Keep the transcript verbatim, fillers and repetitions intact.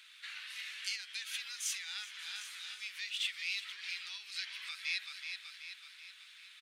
e até financiar o investimento em novos equipamentos.